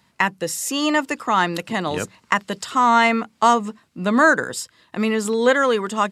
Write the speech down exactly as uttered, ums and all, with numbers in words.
at the scene of the crime, the kennels, yep. at the time of the murders. I mean, it's literally we're talking